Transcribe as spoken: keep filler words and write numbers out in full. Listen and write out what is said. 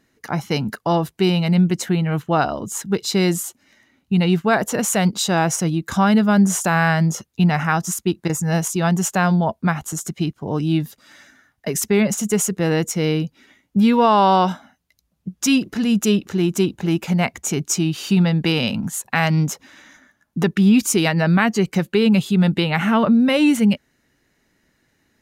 I think, of being an in-betweener of worlds, which is, you know, you've worked at Accenture, so you kind of understand, you know, how to speak business. You understand what matters to people. You've experienced a disability. You are deeply, deeply, deeply connected to human beings and the beauty and the magic of being a human being and how amazing it